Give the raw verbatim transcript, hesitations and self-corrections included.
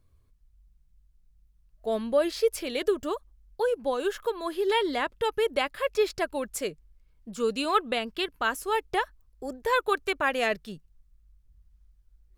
কমবয়সী ছেলে দুটো ওই বয়স্ক মহিলার ল্যাপটপে দেখার চেষ্টা করছে যদি ওঁর ব্যাঙ্কের পাসওয়ার্ডটা উদ্ধার করতে পারে আর কি!